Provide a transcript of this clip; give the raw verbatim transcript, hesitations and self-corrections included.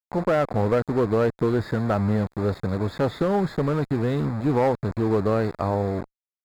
acompanhar com o Roberto Godoy todo esse andamento dessa negociação. Semana que vem, de volta aqui o Godoy ao